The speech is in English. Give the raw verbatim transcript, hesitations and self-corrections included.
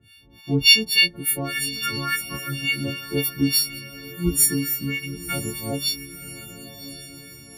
Would you take the flight to my father in the fifties? Would save me in other lives?